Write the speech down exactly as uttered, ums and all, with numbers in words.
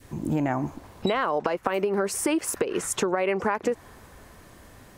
you know. Now, by finding her safe space to write and practice.